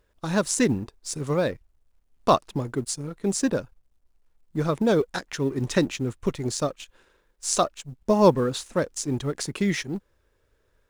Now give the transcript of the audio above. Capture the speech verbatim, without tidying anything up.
I have sinned, c'est vrai. But, my good sir, consider. You have no actual intention of putting such, such barbarous threats into execution.